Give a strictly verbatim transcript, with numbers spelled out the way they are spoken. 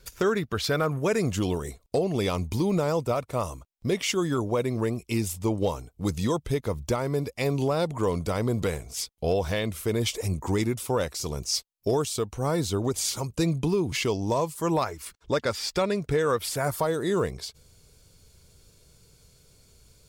thirty percent on wedding jewelry, only on Blue Nile dot com. Make sure your wedding ring is the one with your pick of diamond and lab-grown diamond bands, all hand-finished and graded for excellence. Or surprise her with something blue she'll love for life, like a stunning pair of sapphire earrings.